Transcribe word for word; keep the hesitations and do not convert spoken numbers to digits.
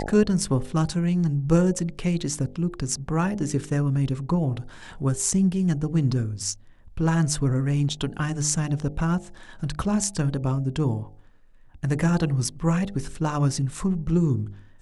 Curtains were fluttering, and birds in cages that looked as bright as if they were made of gold were singing at the windows. Plants were arranged on either side of the path and clustered about the door. And the garden was bright with flowers in full bloom,